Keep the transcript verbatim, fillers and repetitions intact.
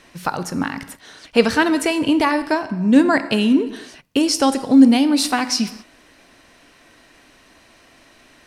fouten maakt. Hey, we gaan er meteen induiken. Nummer één is dat ik ondernemers vaak zie